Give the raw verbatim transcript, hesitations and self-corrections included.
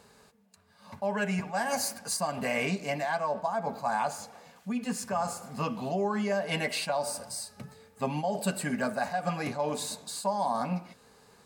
Already last Sunday in adult Bible class, we discussed the Gloria in Excelsis, the multitude of the heavenly host's song